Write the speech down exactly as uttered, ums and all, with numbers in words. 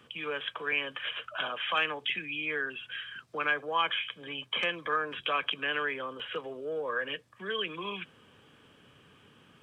U S Grant's uh, final two years when I watched the Ken Burns documentary on the Civil War, and it really moved